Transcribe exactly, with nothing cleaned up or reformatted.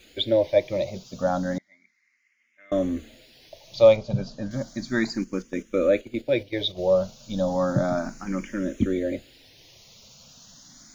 there's no effect when it hits the ground or anything. Um, so like I said, it's, it's very simplistic, but like if you play Gears of War, you know, or uh, Unreal Tournament three or anything,